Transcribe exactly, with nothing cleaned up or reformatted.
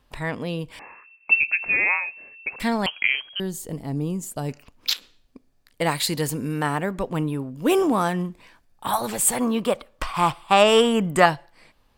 Apparently, kind of like Oscars and Emmys, like, it actually doesn't matter. But when you win one, all of a sudden you get paid.